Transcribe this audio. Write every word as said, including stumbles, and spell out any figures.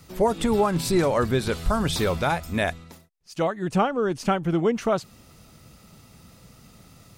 four two one seal or visit permaseal dot net. Start your timer. It's time for the Wintrust